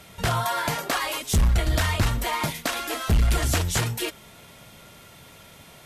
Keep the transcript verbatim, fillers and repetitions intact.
Boy, why you tripping like that? You think 'cause you're tricky.